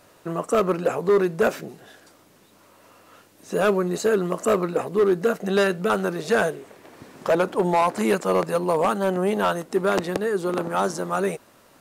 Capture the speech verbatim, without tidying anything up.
المقابر لحضور الدفن، ذهاب النساء المقابر لحضور الدفن لا يتبعن الرجال. قالت أم عطية رضي الله عنها: نهينا عن اتباع الجنائز ولم يعزم عليه.